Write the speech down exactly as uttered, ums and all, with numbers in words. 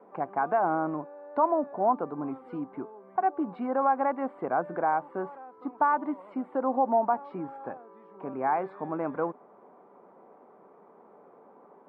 que a cada ano tomam conta do município para pedir ou agradecer as graças de Padre Cícero Romão Batista, que, aliás, como lembrou